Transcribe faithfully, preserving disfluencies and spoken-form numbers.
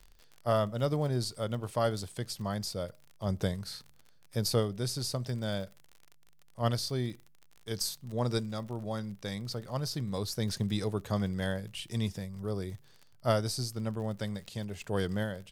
Um, another one is uh, number five is a fixed mindset on things. And so this is something that honestly, it's one of the number one things. Like honestly, most things can be overcome in marriage, anything really. Uh, this is the number one thing that can destroy a marriage.